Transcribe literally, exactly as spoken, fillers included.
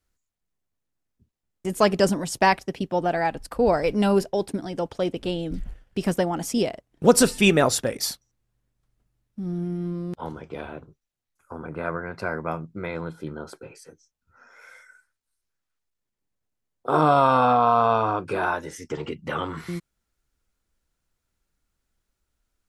It's like it doesn't respect the people that are at its core. It knows ultimately they'll play the game because they want to see it. What's a female space? Mm. Oh my God. Oh my God. We're going to talk about male and female spaces. Oh God, this is going to get dumb.